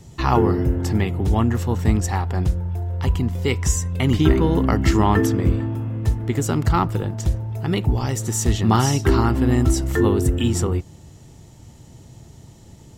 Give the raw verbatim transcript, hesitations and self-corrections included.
Power to make wonderful things happen. I can fix anything. People are drawn to me because I'm confident. I make wise decisions. My confidence flows easily.